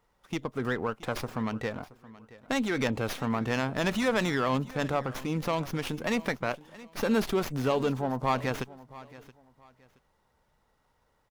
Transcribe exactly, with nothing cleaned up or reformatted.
Keep up the great work, Tessa from Montana. Thank you again, Tessa from Montana. And if you have any of your own Fan Topics, theme songs, submissions, anything like that, send this to us at Zelda Informer Podcast.